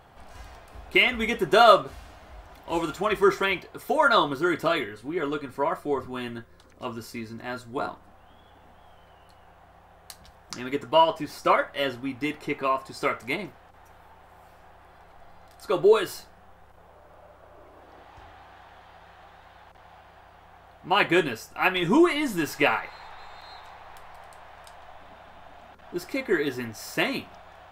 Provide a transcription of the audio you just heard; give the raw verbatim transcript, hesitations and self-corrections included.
Can we get the dub over the twenty-first ranked four and oh Missouri Tigers? We are looking for our fourth win of the season as well. And we get the ball to start as we did kick off to start the game. Let's go, boys. My goodness. I mean, who is this guy? This kicker is insane.